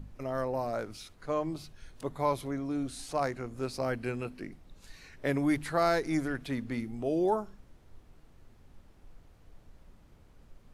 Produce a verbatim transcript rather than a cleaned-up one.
in our lives comes because we lose sight of this identity. And we try either to be more